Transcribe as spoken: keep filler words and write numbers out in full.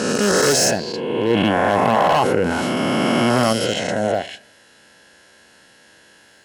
percent. Non-transaction.